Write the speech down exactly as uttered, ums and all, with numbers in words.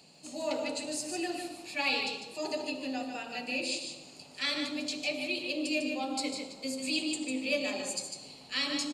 war which was full of pride for the people of Bangladesh and which every Indian wanted this dream to be realized. And